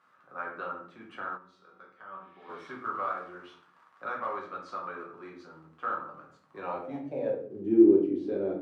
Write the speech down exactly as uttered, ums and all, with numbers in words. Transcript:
and I've done two terms at the county board of supervisors, and I've always been somebody that believes in term limits. You know, if you can't do what you set out